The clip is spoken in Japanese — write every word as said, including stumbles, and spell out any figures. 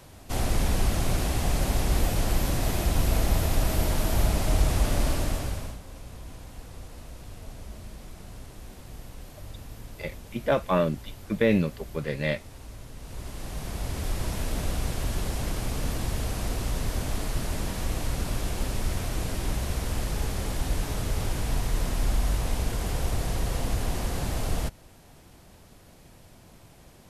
え、ピーターパン、ビッグベンのとこでね、